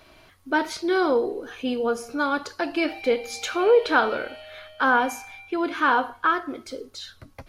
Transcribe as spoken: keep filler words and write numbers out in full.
But no, he was not a gifted storyteller, as he would have admitted.